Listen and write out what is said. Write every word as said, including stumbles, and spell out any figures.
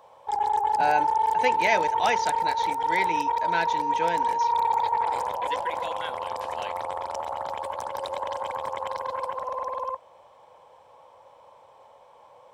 Um, I think, yeah, with ice I can actually really imagine enjoying this. Is it pretty cold now, though? It's like...